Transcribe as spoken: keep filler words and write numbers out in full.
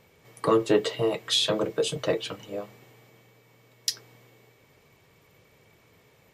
Going to text, I'm going to put some text on here.